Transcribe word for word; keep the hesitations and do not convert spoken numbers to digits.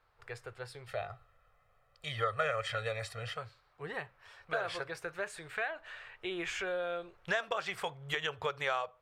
Podcastet veszünk fel. Így van, nagyon jól csinálod, néztem is van. Ugye? Bele podcastet veszünk fel, és... Uh... Nem Bazsi fog gyönyomkodni a